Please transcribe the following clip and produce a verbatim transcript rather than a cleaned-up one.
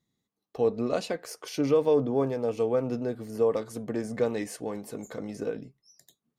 "Podlasiak skrzyżował dłonie na żołędnych wzorach zbryzganej słońcem kamizeli."